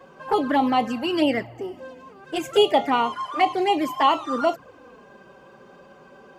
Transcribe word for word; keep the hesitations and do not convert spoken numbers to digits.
खुद ब्रह्मा जी भी नहीं रखते। इसकी कथा मैं तुम्हें विस्तार पूर्वक